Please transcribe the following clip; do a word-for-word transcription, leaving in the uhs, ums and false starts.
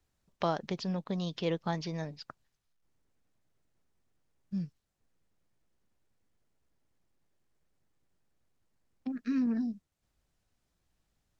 ぱ別の国行ける感じなんですか？うん。うんうんうん。